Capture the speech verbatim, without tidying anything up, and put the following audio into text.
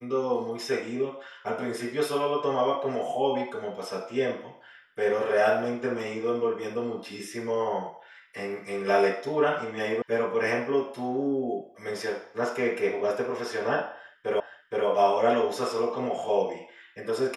muy seguido. Al principio solo lo tomaba como hobby, como pasatiempo, pero realmente me he ido envolviendo muchísimo en, en la lectura y me ha ido. Pero, por ejemplo, tú mencionas que, que jugaste profesional, pero, pero ahora lo usas solo como hobby. Entonces,